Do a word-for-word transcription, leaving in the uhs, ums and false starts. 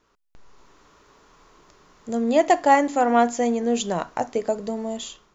но мне такая информация не нужна а ты как думаешь